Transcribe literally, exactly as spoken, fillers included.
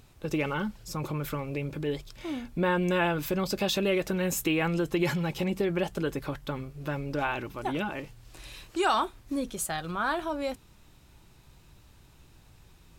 lite grann som kommer från din publik. Mm. Men eh, för de som kanske har legat under en sten lite grann, kan inte du berätta lite kort om vem du är och vad ja. du gör? Ja, Nike Selmar har vi ett